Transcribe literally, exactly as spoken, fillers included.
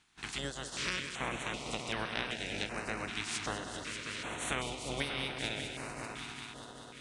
users to see content that they were editing or they would be stolen. So we